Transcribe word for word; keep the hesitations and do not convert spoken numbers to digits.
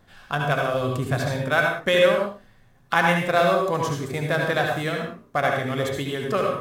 han tardado quizás en entrar, pero han entrado con suficiente antelación para que no les pille el toro.